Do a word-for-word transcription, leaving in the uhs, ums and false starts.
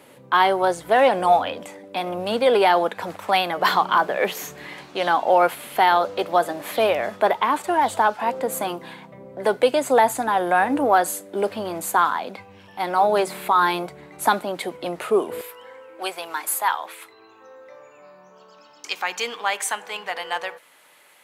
I was very annoyed, and immediately I would complain about others, you know, or felt it wasn't fair. But after I started practicing, the biggest lesson I learned was looking inside and always find something to improve within myself. If I didn't like something that another